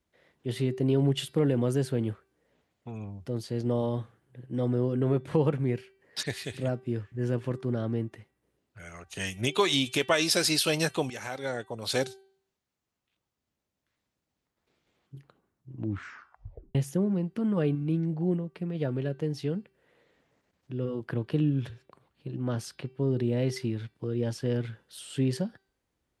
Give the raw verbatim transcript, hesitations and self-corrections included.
Yo sí he tenido muchos problemas de sueño, Mm. entonces no, no me, no me puedo dormir rápido, desafortunadamente. Ah, ok. Nico, ¿y qué país así sueñas con viajar a conocer? Uf. En este momento no hay ninguno que me llame la atención. Lo, creo que el, el más que podría decir podría ser Suiza.